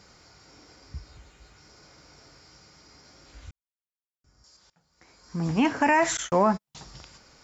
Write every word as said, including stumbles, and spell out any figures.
мне хорошо